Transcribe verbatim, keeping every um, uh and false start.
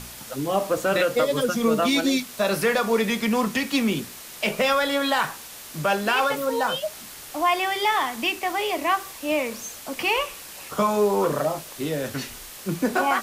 ما په سر د تاسو شروع کیږي تر زړه پورې دي کې نور ټکی می اے ولی الله بلا ولی الله ولی الله دې ته وایي رف هیرز اوکے او رف هیر